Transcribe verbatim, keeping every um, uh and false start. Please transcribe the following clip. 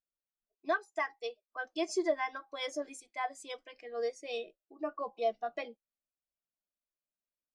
No obstante, cualquier ciudadano puede solicitar siempre que lo desee una copia en papel.